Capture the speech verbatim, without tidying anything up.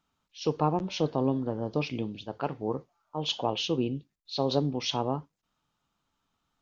Sopàvem sota l'ombra de dos llums de carbur als quals sovint se'ls embussava